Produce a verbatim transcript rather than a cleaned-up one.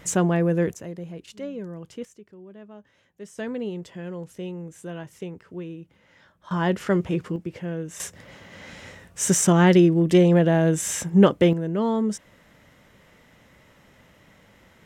some way, whether it's A D H D or autistic or whatever. There's so many internal things that I think we hide from people because society will deem it as not being the norms.